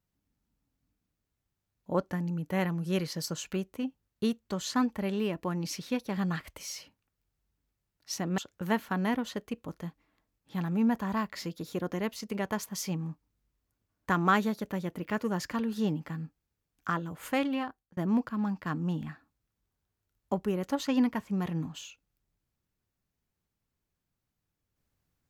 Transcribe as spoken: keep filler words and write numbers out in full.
Όταν η μητέρα μου γύρισε στο σπίτι, ήτο σαν τρελή από ανησυχία και αγανάκτηση. Σε μένα δεν φανέρωσε τίποτε, για να μην με ταράξει και χειροτερέψει την κατάστασή μου. Τα μάγια και τα γιατρικά του δασκάλου γίνηκαν, αλλά ωφέλεια δεν μου κάμαν καμία. Ο πυρετός έγινε καθημερινός.